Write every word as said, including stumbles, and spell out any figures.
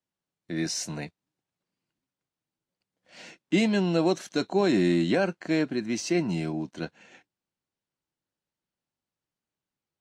весны. Именно вот в такое яркое предвесеннее утро